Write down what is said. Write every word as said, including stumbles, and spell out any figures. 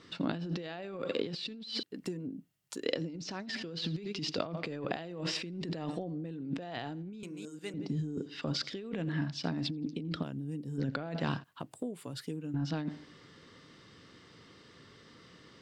Altså det er jo, jeg synes, det, altså en sangskrivers vigtigste opgave er jo at finde det der rum mellem, hvad er min nødvendighed for at skrive den her sang, altså min indre nødvendighed, der gør, at jeg har brug for at skrive den her sang.